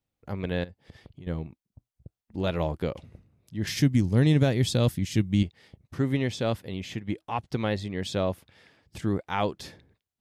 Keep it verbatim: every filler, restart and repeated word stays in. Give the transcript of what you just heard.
I'm going to, you know, let it all go. You should be learning about yourself. You should be improving yourself, and you should be optimizing yourself throughout